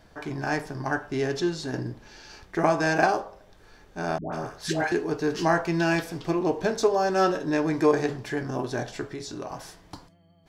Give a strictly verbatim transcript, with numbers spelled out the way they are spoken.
Marking knife and mark the edges and draw that out. Uh, scratch it with the marking knife and put a little pencil line on it, and then we can go ahead and trim those extra pieces off.